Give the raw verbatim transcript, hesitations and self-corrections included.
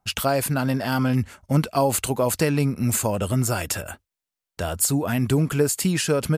Streifen an den Ärmeln und Aufdruck auf der linken vorderen Seite. Dazu ein dunkles T-Shirt mit